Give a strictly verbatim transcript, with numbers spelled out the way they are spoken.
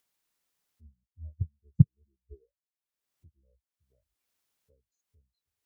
And I think that's a little bit he loves to watch Bud Spencer.